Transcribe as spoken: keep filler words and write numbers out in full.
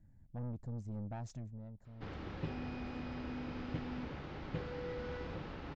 One becomes the ambassador of mankind.